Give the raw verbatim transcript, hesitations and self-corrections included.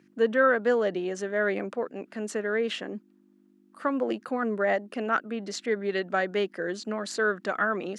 The durability is a very important consideration. Crumbly cornbread cannot be distributed by bakers nor served to armies.